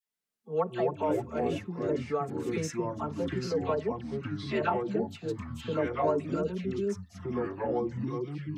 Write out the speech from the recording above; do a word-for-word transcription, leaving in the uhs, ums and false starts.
What type of uh, issue that you are facing on particular project, and after fill up all the other details.